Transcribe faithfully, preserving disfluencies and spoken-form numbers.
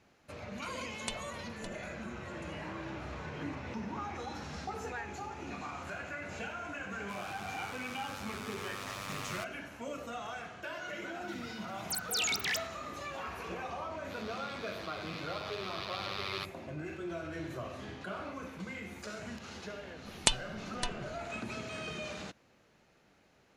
What's everyone talking about? Settle down, everyone. I have an announcement to make. The tragic Futha are attacking us. They're always annoying us by interrupting our parties and ripping our limbs off. Come with me, savage giant. I am